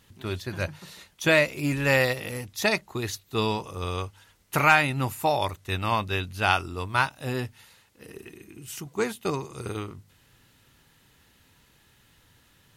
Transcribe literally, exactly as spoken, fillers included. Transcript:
eccetera. Cioè il, c'è questo uh, traino forte, no, del giallo, ma eh, eh, su questo eh,